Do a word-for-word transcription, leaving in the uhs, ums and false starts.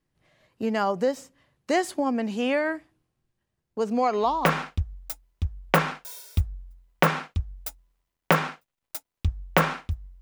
You know, this, this woman here was more law.